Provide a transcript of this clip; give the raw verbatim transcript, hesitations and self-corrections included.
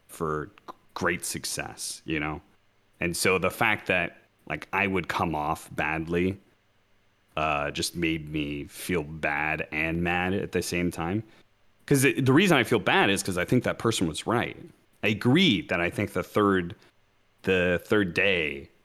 for great success, you know? And so the fact that like I would come off badly uh, just made me feel bad and mad at the same time. Because the reason I feel bad is because I think that person was right. I agree that I think the third, the third day